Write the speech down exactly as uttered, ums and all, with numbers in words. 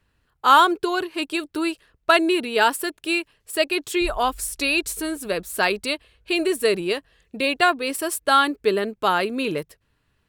عام طور ہیٚکِو تُہۍ پنٛنہِ رِیاست کہِ سیکٹری آف سٹیٹ سٕنٛزِ ویب سایٹہِ ہٕنٛدِ ذٔریعہٕ ڈیٹا بیسس تانۍ پِلن پاے میٖلِتھ ۔